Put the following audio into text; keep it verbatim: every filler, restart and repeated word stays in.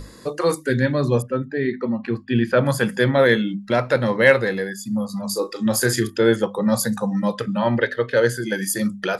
Nosotros tenemos bastante, como que utilizamos el tema del plátano verde, le decimos nosotros. No sé si ustedes lo conocen con otro nombre, creo que a veces le dicen